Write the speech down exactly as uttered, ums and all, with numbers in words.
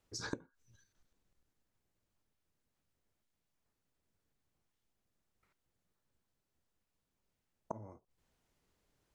Ó,